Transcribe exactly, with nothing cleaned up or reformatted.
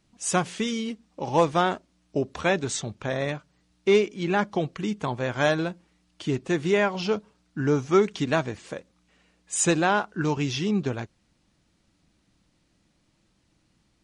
Sa fille revint auprès de son père, et il accomplit envers elle, qui était vierge, le vœu qu'il avait fait. C'est là l'origine de la